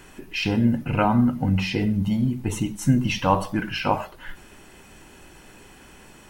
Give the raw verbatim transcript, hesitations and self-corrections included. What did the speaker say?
Shen Ran und Shen Di besitzen die Staatsbürgerschaft.